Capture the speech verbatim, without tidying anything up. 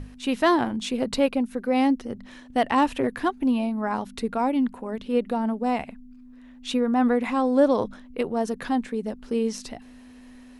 She found she had taken for granted that after accompanying Ralph to Gardencourt he had gone away. She remembered how little it was a country that pleased him.